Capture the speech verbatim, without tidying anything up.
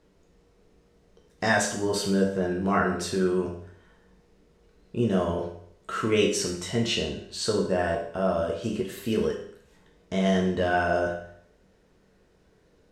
asked Will Smith and Martin to, you know, create some tension so that uh, he could feel it. And uh,